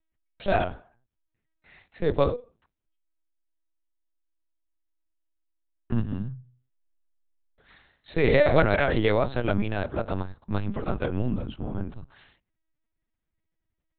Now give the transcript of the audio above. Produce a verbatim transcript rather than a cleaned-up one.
Claro. Sí, po- Ujú. Sí, eh, bueno, era, llegó a ser la mina de plata más, más importante del mundo en su momento.